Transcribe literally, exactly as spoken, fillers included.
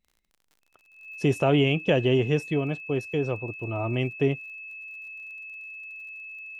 Sí está bien que haya gestiones, pues que desafortunadamente